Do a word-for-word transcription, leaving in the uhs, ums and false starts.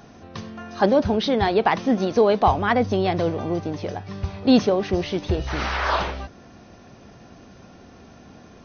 很多同事呢也把自己作为宝妈的经验都融入进去了，力求舒适贴心。